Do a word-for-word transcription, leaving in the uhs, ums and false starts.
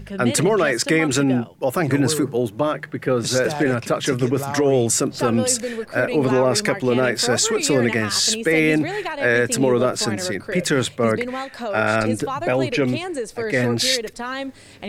Committed. And tomorrow night's games, and well, thank goodness football's back, because uh, it's been a touch of the withdrawal symptoms uh, over the last couple of nights. Uh, Switzerland against Spain, really uh, tomorrow that's in Saint Petersburg, well and Belgium against